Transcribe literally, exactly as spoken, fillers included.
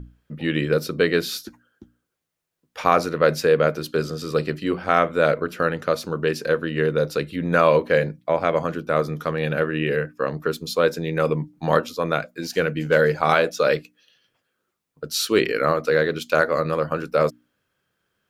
beauty. That's the biggest positive I'd say about this business is like, if you have that returning customer base every year, that's like, you know, okay, I'll have a hundred thousand coming in every year from Christmas lights. And you know, the margins on that is going to be very high. It's like, it's sweet. You know, it's like, I could just tackle another hundred thousand.